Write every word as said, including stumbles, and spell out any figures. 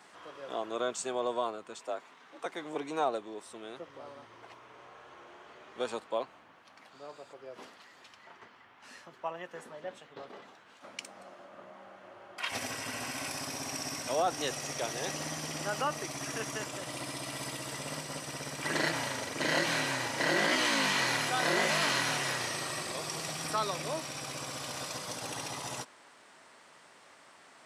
A, no ręcznie malowane też tak. No tak jak w oryginale było w sumie. Dokładnie. Weź odpal. Dobra, podjadę. Odpalenie to jest najlepsze chyba. A ładnie cyka, nie? Na dotyk. Salonu?